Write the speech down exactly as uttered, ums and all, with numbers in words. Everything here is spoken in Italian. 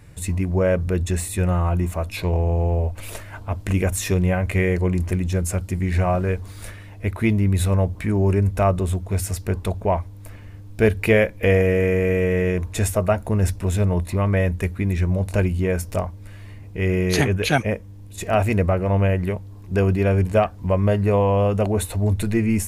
siti web gestionali, faccio applicazioni anche con l'intelligenza artificiale e quindi mi sono più orientato su questo aspetto qua, perché eh, c'è stata anche un'esplosione ultimamente, quindi c'è molta richiesta e, sì, ed, sì. E, alla fine pagano meglio, devo dire la verità, va meglio da questo punto di vista.